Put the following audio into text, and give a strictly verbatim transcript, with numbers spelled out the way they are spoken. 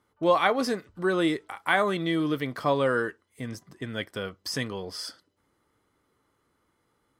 Well, I wasn't really. I only knew Living Colour in in like the singles.